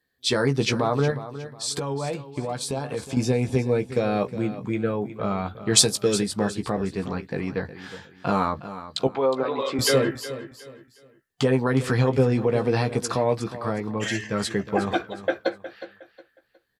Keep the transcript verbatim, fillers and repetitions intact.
Jerry, the Germometer, Stowaway. You watch that? If he's anything like uh, we we know uh, your sensibilities, Mark, he probably didn't like that either. Um, Oboil ninety-two said, "Getting ready for Hillbilly, whatever the heck it's called," with the crying emoji. That was great, Boyle.